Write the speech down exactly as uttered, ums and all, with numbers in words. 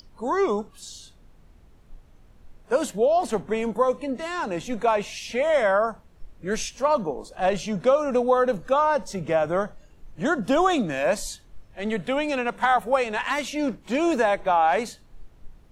groups, those walls are being broken down as you guys share your struggles. As you go to the Word of God together, you're doing this, and you're doing it in a powerful way. And as you do that, guys,